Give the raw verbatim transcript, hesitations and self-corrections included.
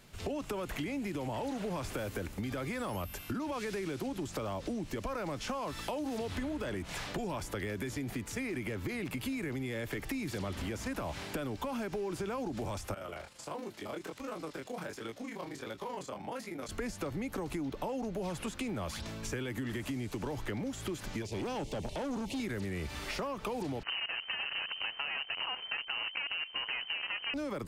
Ootavad kliendid oma aurupuhastajatelt midagi enamat. Lubage teile tutvustada uut ja paremat Shark aurumopi mudelit. Puhastage ja desinfitseerige veelgi kiiremini ja efektiivsemalt ja seda tänu kahepoolsele aurupuhastajale. Samuti aitab põrandate kohesele kuivamisele kaasa masinas pestav mikrokiud aurupuhastuskinnas. Selle külge kinnitub rohkem mustust ja see jaotab auru kiiremini. Shark aurumop nööverdab